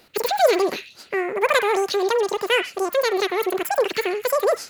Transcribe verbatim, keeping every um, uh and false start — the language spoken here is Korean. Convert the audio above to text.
이게 평소에는 안 됩니다. 어, 무엇보다도 이 당 운동을 비롯해서 우리 애청자분들하고 점점 더 친해진 것 같아서 사실 저는